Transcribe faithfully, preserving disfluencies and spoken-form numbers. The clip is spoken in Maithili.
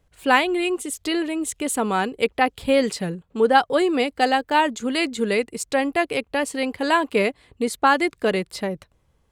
फ्लाइंग रिंग्स स्टिल रिंग्स के समान एकटा खेल छल मुदा ओहिमे कलाकार झुलैत झुलैत स्टंटक एकटा शृंखलाकेँ निष्पादित करैत छथि।